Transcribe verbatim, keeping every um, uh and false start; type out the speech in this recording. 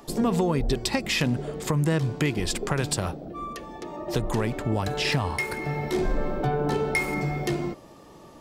helps them avoid detection from their biggest predator, the great white shark.